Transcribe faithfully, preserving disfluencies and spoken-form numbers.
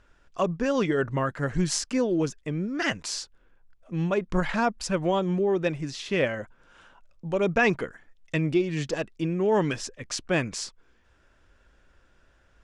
A billiard marker whose skill was immense might perhaps have won more than his share, but a banker engaged at enormous expense